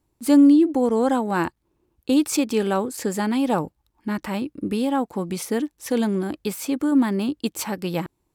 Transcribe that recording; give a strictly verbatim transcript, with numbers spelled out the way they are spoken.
जोंनि बर' रावआ एइट सेड्युलआव सोजानाय राव, नाथाय बे रावखौ बिसोर सोलोंनो इसेबो माने इच्ছা गैया।